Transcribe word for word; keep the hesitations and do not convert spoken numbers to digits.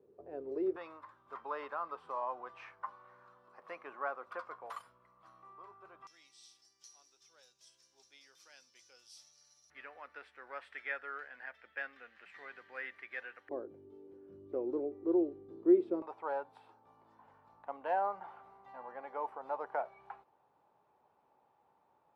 and leaving the blade on the saw, which I think is rather typical. A little bit of grease on the threads will be your friend, because you don't want this to rust together and have to bend and destroy the blade to get it apart. So a little, little grease on the threads. Come down, and we're going to go for another cut.